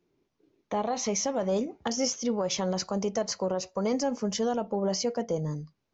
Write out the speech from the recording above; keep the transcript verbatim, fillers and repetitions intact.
Terrassa i Sabadell es distribueixen les quantitats corresponents en funció de la població que tenen.